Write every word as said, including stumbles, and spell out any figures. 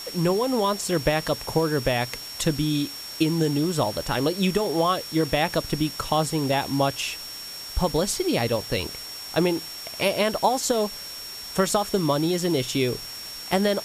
no one wants their backup quarterback to be in the news all the time. Like, you don't want your backup to be causing that much publicity, I don't think. I mean, and also, first off, the money is an issue. And then